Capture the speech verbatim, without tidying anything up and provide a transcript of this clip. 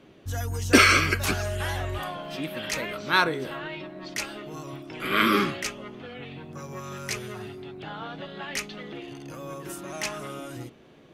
She finna take him out of here.